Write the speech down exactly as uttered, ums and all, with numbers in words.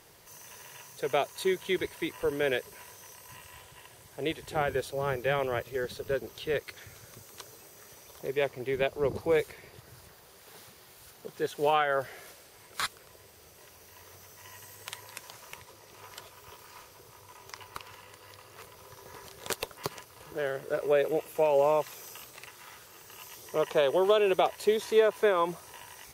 to about two cubic feet per minute. I need to tie this line down right here so it doesn't kick. Maybe I can do that real quick with this wire. There, that way it won't fall off. Okay, we're running about two C F M